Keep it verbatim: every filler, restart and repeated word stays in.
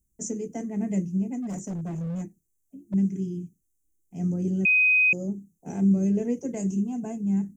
kesulitan karena dagingnya kan nggak sebanyak negeri ayam boiler. Ayam boiler itu dagingnya banyak.